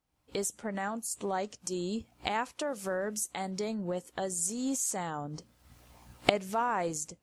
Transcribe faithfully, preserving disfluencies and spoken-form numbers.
is pronounced like D after verbs ending with a Z sound. Advised